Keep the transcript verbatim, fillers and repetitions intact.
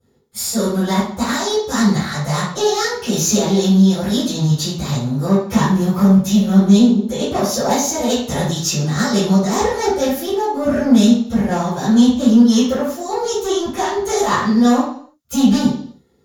Sono la Thai panada e anche se alle mie origini ci tengo, cambio continuamente. Posso essere tradizionale, moderna e perfino gourmet. Provami e i miei profumi ti incanteranno. T B